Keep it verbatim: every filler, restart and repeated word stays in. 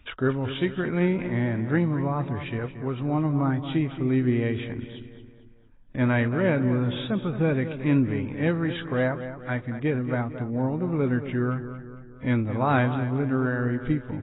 Scribble secretly and dream of authorship was one of my chief alleviations, and I read with a sympathetic envy every scrap I could get about the world of literature and the lives of literary people.